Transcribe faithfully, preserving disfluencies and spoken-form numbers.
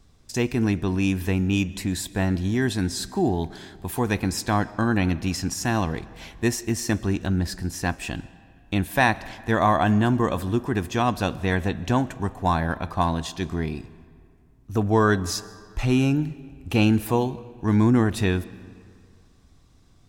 mistakenly believe they need to spend years in school before they can start earning a decent salary. This is simply a misconception. In fact, there are a number of lucrative jobs out there that don't require a college degree. The words paying, gainful, remunerative,